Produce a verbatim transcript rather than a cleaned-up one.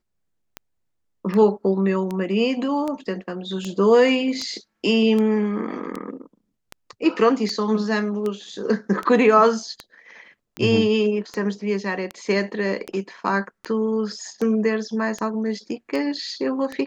vou com o meu marido, portanto vamos os dois e, e pronto, e somos ambos curiosos e uhum. gostamos de viajar, etcétera. E de facto, se me deres mais algumas dicas, eu vou ficar.